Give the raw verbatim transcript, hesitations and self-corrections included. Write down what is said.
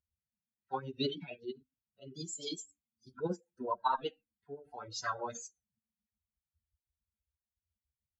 for his daily hygiene, and this is he goes to a public pool for his showers.